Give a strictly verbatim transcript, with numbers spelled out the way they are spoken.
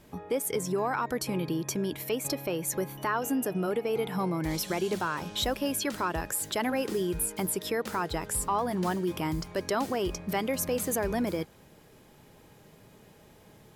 This is your opportunity to meet face-to-face with thousands of motivated homeowners ready to buy. Showcase your products, generate leads, and secure projects all in one weekend. But don't wait, vendor spaces are limited.